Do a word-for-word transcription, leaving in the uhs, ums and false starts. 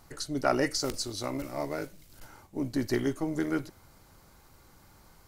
mit Alexa zusammenarbeiten und die Telekom will nicht